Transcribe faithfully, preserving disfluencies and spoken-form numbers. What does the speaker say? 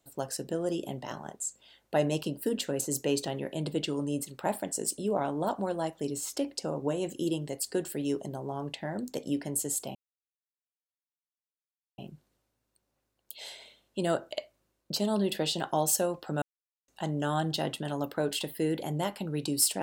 flexibility and balance. By making food choices based on your individual needs and preferences, you are a lot more likely to stick to a way of eating that's good for you in the long term that you can sustain. You know, Gentle Nutrition also promotes a non-judgmental approach to food, and that can reduce stress.